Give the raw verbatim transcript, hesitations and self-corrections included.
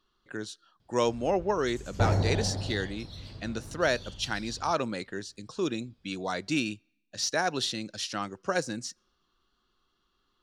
Makers grow more worried about data security and the threat of Chinese automakers, including B Y D, establishing a stronger presence